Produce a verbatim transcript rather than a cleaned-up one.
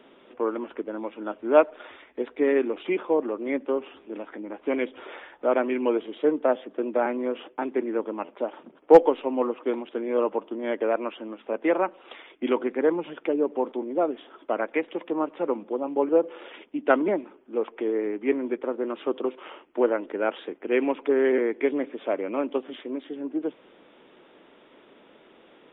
problemas que tenemos en la ciudad es que los hijos, los nietos de las generaciones de ahora mismo de sesenta, setenta años han tenido que marchar. Pocos somos los que hemos tenido la oportunidad de quedarnos en nuestra tierra y lo que queremos es que haya oportunidades para que estos que marcharon puedan volver y también los que vienen detrás de nosotros puedan quedarse. Creemos que, que es necesario, ¿no? Entonces, en ese sentido